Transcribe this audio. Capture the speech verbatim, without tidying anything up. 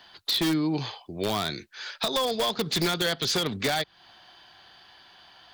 two, one. Hello and welcome to another episode of Guy